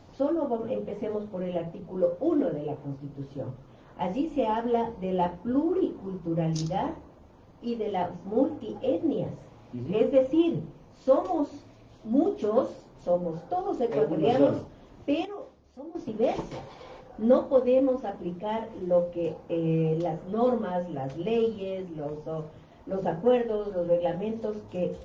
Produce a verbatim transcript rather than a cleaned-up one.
Solo empecemos por el artículo uno de la Constitución. Allí se habla de la pluriculturalidad y de las multietnias. Uh-huh. Es decir, somos muchos, somos todos ecuatorianos, pero somos diversos. No podemos aplicar lo que eh, las normas, las leyes, los, los acuerdos, los reglamentos que